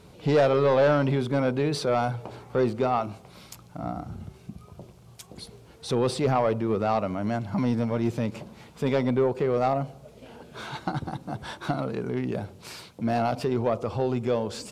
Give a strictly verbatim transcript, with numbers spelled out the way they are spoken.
he had a little errand he was going to do, so I praise God. Uh, so we'll see how I do without him. Amen. How many? What do you think? Think I can do okay without him? Hallelujah. Man, I tell you what, the Holy Ghost,